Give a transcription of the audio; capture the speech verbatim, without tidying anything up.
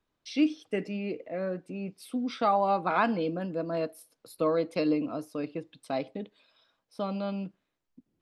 Geschichte, die äh, die Zuschauer wahrnehmen, wenn man jetzt Storytelling als solches bezeichnet, sondern